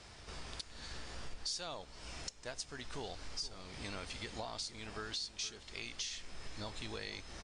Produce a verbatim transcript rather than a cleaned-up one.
So that's pretty cool. So, you know, if you get lost in the universe, shift H, Milky Way,